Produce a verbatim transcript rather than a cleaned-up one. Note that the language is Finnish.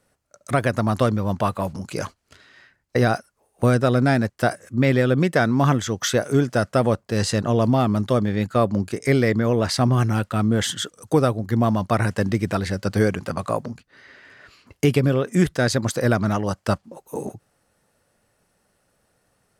rakentamaan toimivampaa kaupunkia. Ja voi ajatella näin, että meillä ei ole mitään mahdollisuuksia yltää tavoitteeseen olla maailman toimivin kaupunki, ellei me olla samaan aikaan myös kutakuinkin maailman parhaiten digitalisaatiota hyödyntävä kaupunki. Eikä meillä ole yhtään semmoista elämänaluetta